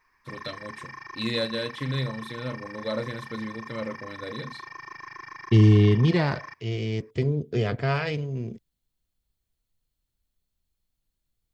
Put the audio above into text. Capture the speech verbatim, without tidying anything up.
Fruta mucho. ¿Y de allá de Chile, digamos, tienes algún lugar así en específico que me recomendarías? Eh, mira, eh, ten- eh, acá en,